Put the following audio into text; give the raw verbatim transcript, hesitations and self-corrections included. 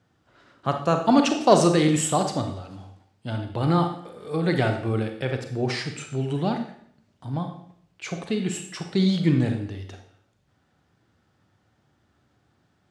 Hatta Ama çok fazla da el üstü atmadılar mı? Yani bana öyle geldi böyle. Evet, boş şut buldular ama çok da el üstü, çok da iyi günlerindeydi.